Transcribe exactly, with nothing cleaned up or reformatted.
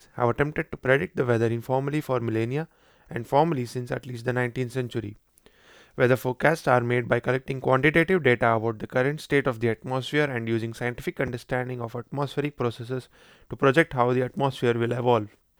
have attempted to predict the weather informally for millennia and formally since at least the nineteenth century. Weather forecasts are made by collecting quantitative data about the current state of the atmosphere and using scientific understanding of atmospheric processes to project how the atmosphere will evolve.